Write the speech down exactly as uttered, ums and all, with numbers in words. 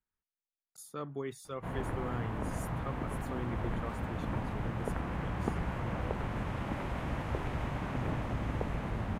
Subway surface lines stop at two individual stations within this complex.